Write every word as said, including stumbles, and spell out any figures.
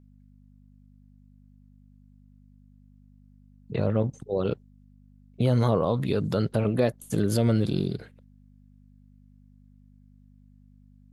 يا رب ولا. يا نهار ابيض، ده انت رجعت لزمن ال...